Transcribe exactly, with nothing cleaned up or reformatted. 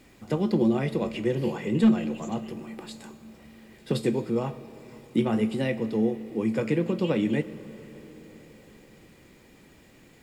やったこともない人が決めるのは変じゃないのかなと思いました。そして僕は今できないことを追いかけることが夢